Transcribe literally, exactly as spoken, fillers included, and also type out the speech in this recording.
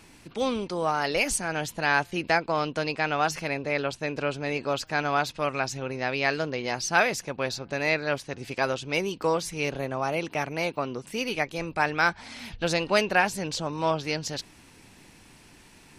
Puntuales a nuestra cita con Toni Cánovas, gerente de los centros médicos Cánovas por la seguridad vial, donde ya sabes que puedes obtener los certificados médicos y renovar el carné de conducir, y que aquí en Palma los encuentras en Somos y en Ses